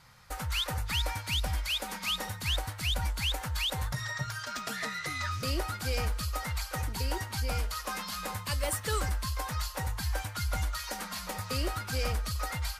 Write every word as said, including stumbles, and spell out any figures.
Agusto D J